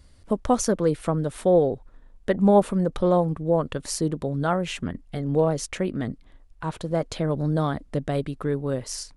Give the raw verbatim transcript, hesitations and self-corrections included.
or possibly from the fall, but more from the prolonged want of suitable nourishment and wise treatment. After that terrible night, the baby grew worse.